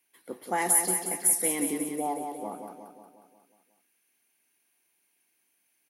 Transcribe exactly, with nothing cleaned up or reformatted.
The plastic expanding wall clock.